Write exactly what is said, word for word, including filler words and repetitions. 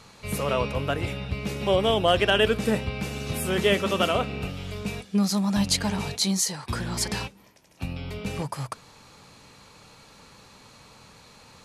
空を飛んだり物を曲げられるってすげえことだろ。望まない力は人生を狂わせた。僕は